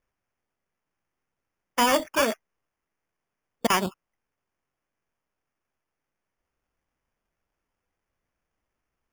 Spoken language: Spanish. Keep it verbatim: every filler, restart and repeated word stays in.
¿Sabes qué? Claro.